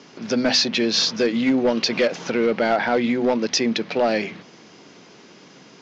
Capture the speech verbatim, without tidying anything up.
the messages that you want to get through about how you want the team to play.